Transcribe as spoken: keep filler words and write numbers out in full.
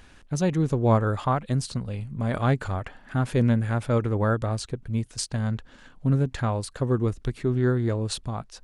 As I drew the water hot instantly, my eye caught, half in and half out of the wire basket beneath the stand, one of the towels covered with peculiar yellow spots,